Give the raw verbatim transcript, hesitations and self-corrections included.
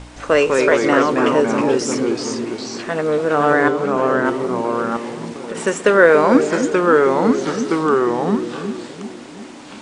place, place right, right now because right I'm just, just trying to move it all around. Move it all around, all around. This is the room. This is the room. This is the room.